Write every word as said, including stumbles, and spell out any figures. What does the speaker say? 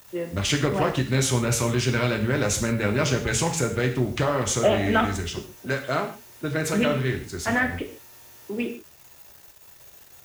Marché Godefroy ouais. qui tenait son assemblée générale annuelle la semaine dernière, j'ai l'impression que ça devait être au cœur, ça, euh, des, des échanges. Le, hein? Le vingt-cinq oui. avril, c'est ça? Oui.